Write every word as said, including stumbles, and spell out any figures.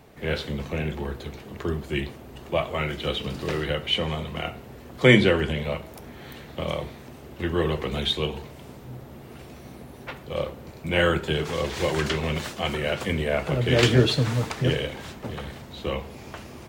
Asking the planning board to approve the lot line adjustment the way we have it shown on the map. Cleans everything up. Uh, we wrote up a nice little uh, narrative of what we're doing on the in the application. I'd hear some. Yep. Yeah, yeah. So